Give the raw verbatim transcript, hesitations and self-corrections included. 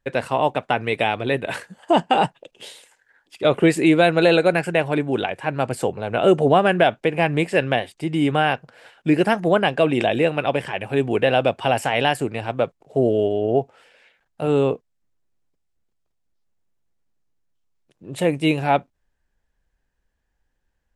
แต่เขาเอากัปตันอเมริกามาเล่นอะเอาคริสอีแวนมาเล่นแล้วก็นักแสดงฮอลลีวูดหลายท่านมาผสมแล้วนะเออผมว่ามันแบบเป็นการ mix and match ที่ดีมากหรือกระทั่งผมว่าหนังเกาหลีหลายเรื่องมันเอาไปขายในฮอลลีวูดได้แล้วแบบพาราไซล่าสุดเนี่ยครับแบบโหเออใช่จริงๆครับ